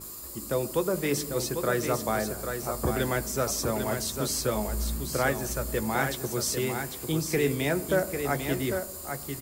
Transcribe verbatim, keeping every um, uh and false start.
Então, toda vez que você traz à baila a problematização, a discussão, traz essa temática, você incrementa aquele